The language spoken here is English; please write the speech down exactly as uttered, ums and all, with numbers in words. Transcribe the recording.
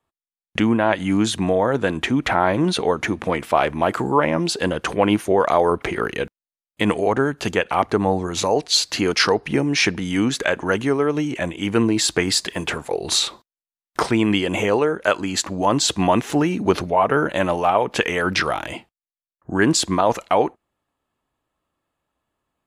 Do not use more than two times or two point five micrograms in a twenty-four hour period. In order to get optimal results, tiotropium should be used at regularly and evenly spaced intervals. Clean the inhaler at least once monthly with water and allow to air dry. Rinse mouth out